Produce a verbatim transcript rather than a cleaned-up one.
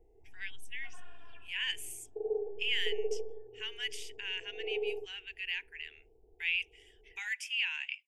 For our listeners? Yes. And how much, uh, how many of you love a good acronym, right? R T I.